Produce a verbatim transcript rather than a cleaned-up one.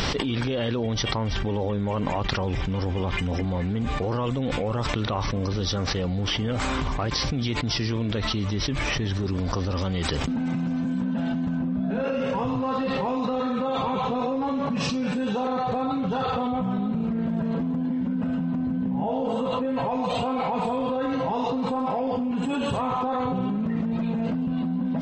Ilge әлі онша таныс бола қоймаған атыраулық Нұрболат Нұғыман мен Оралдың орақ тілді ақын қызы Жансая Мусина айтыстың жетінші жұбында кездесіп сөз көрген қыздырған еді. Ей Алла деп алдарында ақтағынан күш көрсе жаратқанын жақтамадың. Ауыздықпен алысқан асаудай, алқынсан ауқымды сөз ақтаралым.